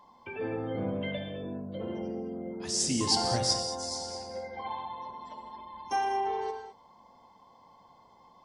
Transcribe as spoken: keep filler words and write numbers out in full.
I see his presence.